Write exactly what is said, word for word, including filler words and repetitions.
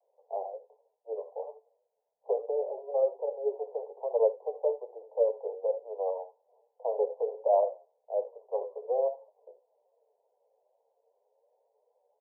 uh, uniform. So they, and, you know, it's going to be interesting to kind of like catch up with these characters that, you know, kind of phased out as the story progressed.